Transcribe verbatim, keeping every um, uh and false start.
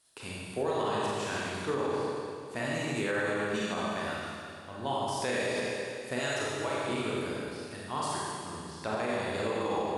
came four lines of Chinese girls, fanning the air with a peacock fan on long stays, fans of white eagle feathers and ostrich plumes dyed in yellow gold.